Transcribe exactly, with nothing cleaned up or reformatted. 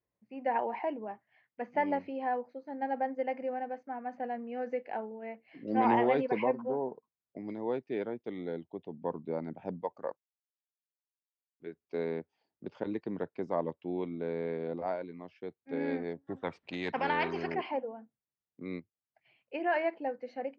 في دعوة حلوة، باتسلى إمم. فيها وخصوصًا إن أنا بانزل أجري وأنا باسمع مثلًا music أو ومن نوع أغاني هوايتي باحبه. برضه ومن هوايتي قراية ال الكُتب برضه، يعني باحب أقرأ بت بتخلّيكِ مركّزة على طول، العقل نشِط، إمم. في طَب تفكير. أنا عندي فكرة حلوة. إمم. إيه رأيك لو تشاركني